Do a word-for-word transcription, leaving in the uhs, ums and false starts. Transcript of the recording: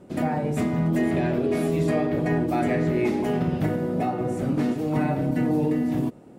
Traz, os garotos se jogam com bagageiro, balançando de um lado pro outro.